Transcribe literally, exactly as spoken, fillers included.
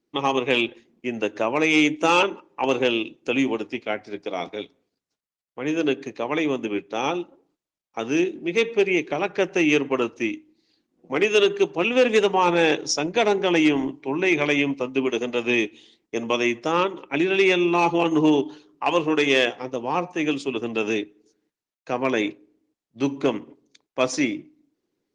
அவர்கள் இந்த கவலையைத்தான் அவர்கள் தெளிவுபடுத்தி காட்டியிருக்கிறார்கள். மனிதனுக்கு கவலை வந்துவிட்டால் அது மிகப்பெரிய கலக்கத்தை ஏற்படுத்தி மனிதனுக்கு பல்வேறு விதமான சங்கடங்களையும் தொல்லைகளையும் தந்து விடுகின்றது என்பதைத்தான் அலி ரலியல்லாஹு அன்ஹு அவர்களுடைய அந்த வார்த்தைகள் சொல்லுகின்றது. கவலை, துக்கம், பசி,